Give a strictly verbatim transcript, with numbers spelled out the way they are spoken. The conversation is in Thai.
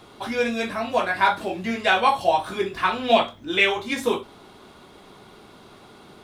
คืนเงินทั้งหมดนะครับผมยืนยันว่าขอคืนทั้งหมดเร็วที่สุด